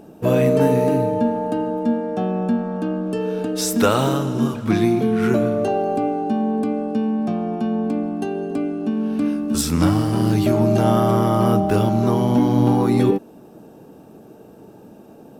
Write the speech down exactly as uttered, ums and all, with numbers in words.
Войны стало ближе. Знаю, надо мною